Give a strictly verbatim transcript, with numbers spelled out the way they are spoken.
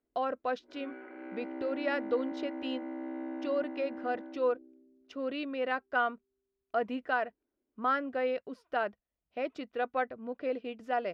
और पश्चिम, Victoria दोनशे तीन, चोर के घर चोर, छोरी मेरा काम, अधिकार, मान गये उस्ताद हे चित्रपट मुखेल हिट जाले.